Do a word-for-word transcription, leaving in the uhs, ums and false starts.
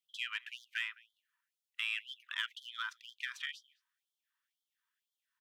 Geometry Prime, and welcome back to Last Podcasters.